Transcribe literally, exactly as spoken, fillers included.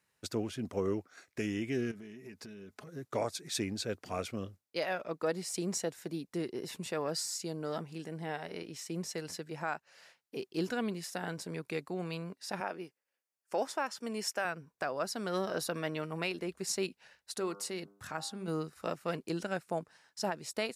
stå sin prøve. Det er ikke et øh, godt iscenesat pressemøde. Ja, og godt iscenesat, fordi det synes jeg jo også siger noget om hele den her øh, iscenesættelse. Vi har øh, ældreministeren, som jo giver god mening. Så har vi forsvarsministeren, der jo også er med, og som man jo normalt ikke vil se stå til et pressemøde for, for en ældrereform. Så har vi stats